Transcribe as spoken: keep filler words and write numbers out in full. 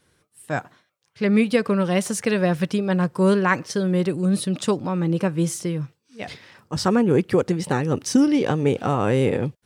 før. Klamydia og gonorrhea, så skal det være, fordi man har gået lang tid med det uden symptomer, og man ikke har vidst det jo. Ja. Og så har man jo ikke gjort det, vi snakkede om tidligere med at, øh,